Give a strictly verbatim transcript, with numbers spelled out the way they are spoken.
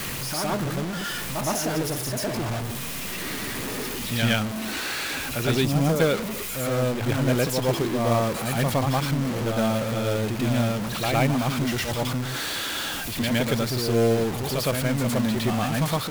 sagen können, was wir alles auf dem Zettel haben. Ja. ja. Also, also ich hatte, äh, wir haben ja letzte Woche über einfach machen oder äh, Dinge klein machen gesprochen. Ich merke, dass ich so großer Fan bin von dem Thema einfach